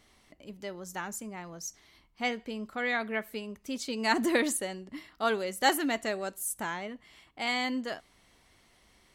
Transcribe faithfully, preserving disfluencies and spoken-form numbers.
If there was dancing, I was helping, choreographing, teaching others, and always, doesn't matter what style. And